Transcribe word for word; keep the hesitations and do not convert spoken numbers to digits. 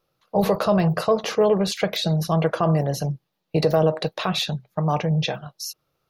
Overcoming cultural restrictions under communism, he developed a passion for modern jazz.